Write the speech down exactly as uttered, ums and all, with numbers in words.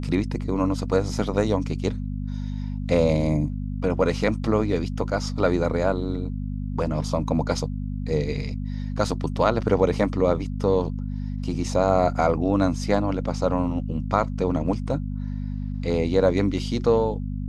escribiste, que uno no se puede deshacer de ellos aunque quiera. Eh, pero, por ejemplo, yo he visto casos en la vida real, bueno, son como casos, eh, casos puntuales, pero, por ejemplo, has visto que quizá a algún anciano le pasaron un parte, una multa, eh, y era bien viejito,